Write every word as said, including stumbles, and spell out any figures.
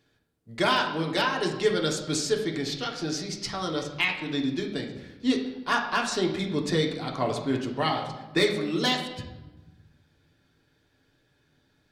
God, when God is giving us specific instructions, he's telling us accurately to do things. Yeah, I, I've seen people take, I call it spiritual bribes. They've left